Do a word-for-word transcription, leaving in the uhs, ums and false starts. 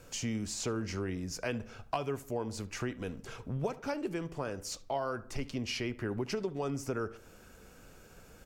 to surgeries and other forms of treatment. What kind of implants are taking shape here? Which are the ones that are